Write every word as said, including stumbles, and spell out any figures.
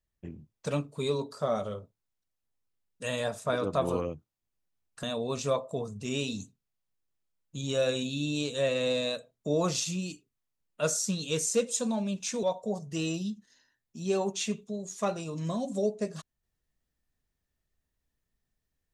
Tranquilo, cara. É, Rafael, Coisa tava, boa. né, hoje eu acordei e aí é, hoje, assim, excepcionalmente eu acordei e eu tipo falei, eu não vou pegar